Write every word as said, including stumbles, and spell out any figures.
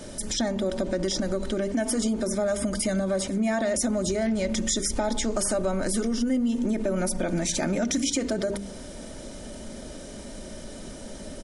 sprzętu ortopedycznego, który na co dzień pozwala funkcjonować w miarę samodzielnie czy przy wsparciu osobom z różnymi niepełnosprawnościami. Oczywiście to dotyczy